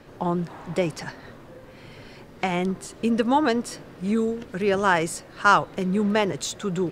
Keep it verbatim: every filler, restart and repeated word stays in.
on data. And in the moment you realize how and you manage to do